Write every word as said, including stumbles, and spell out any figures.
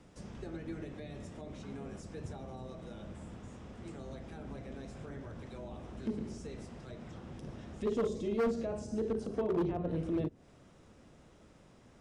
I'm going to do an advanced function, you know, and it spits out all of the, you know, like kind of like a nice framework to go off, just to save some type. Visual Studio's got snippet support. We haven't implemented